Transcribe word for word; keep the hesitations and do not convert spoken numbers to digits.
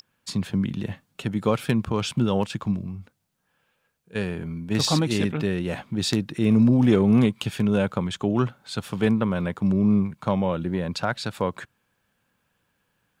sin familie, kan vi godt finde på at smide over til kommunen. Øh, hvis, et, øh, ja, hvis et, en umulig unge ikke kan finde ud af at komme i skole, så forventer man, at kommunen kommer og leverer en taxa for at